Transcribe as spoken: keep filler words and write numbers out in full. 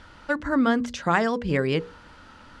per month trial period